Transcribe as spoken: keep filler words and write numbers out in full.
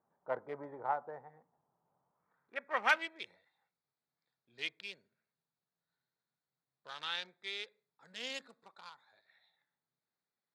करके भी दिखाते हैं, ये प्रभावी भी है। लेकिन प्राणायाम के अनेक प्रकार है।